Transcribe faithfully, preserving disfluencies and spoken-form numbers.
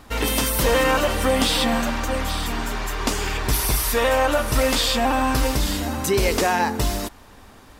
It's a celebration. It's a celebration. Dear God,